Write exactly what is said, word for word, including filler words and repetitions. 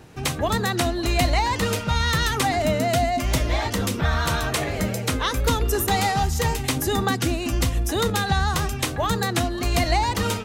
One and only Eledumare. Eledumare. I've come to say, oh, to my King, to my Lord. One and only